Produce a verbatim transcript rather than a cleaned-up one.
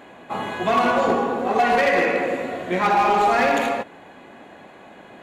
Umat Allah yang baik, lihat arus lain.